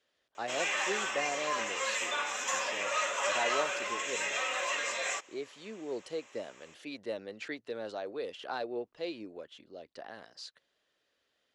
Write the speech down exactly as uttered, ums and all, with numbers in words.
"I have three bad animals here," he said, "that I want to get rid of. If you will take them and feed them and treat them as I wish, I will pay you what you like to ask."